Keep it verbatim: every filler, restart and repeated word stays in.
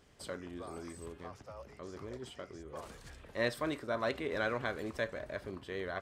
started using the Weevil again. I was like, let me just try the Weevil. And it's funny because I like it and I don't have any type of F M J rap